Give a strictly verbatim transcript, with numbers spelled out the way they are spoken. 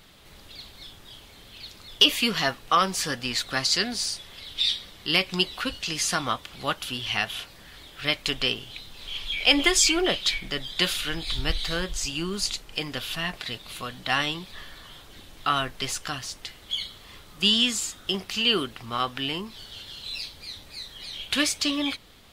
If you have answered these questions, let me quickly sum up what we have read today. In this unit, the different methods used in the fabric for dyeing are discussed. These include marbling, twisting and